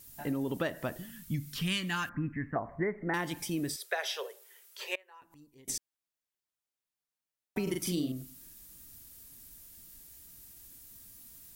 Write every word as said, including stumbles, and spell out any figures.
in a little bit, but you cannot beat yourself. This Magic team especially cannot beat its be the team